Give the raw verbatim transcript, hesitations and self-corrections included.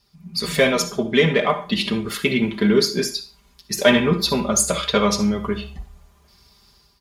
Sofern das Problem der Abdichtung befriedigend gelöst ist, ist eine Nutzung als Dachterrasse möglich.